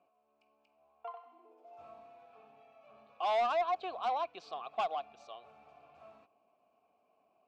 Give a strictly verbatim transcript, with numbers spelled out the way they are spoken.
Oh, I, I do. I like this song. I quite like this song.